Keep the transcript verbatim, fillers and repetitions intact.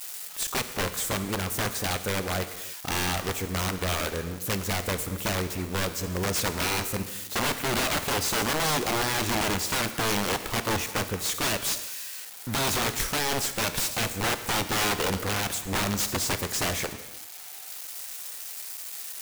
script books from, you know, folks out there like uh, Richard Nongard and things out there from Kelly T. Woods and Melissa Roth. And so I figured, okay, so really imagine that instead of being a published book of scripts, these are transcripts of what they did in perhaps one specific session.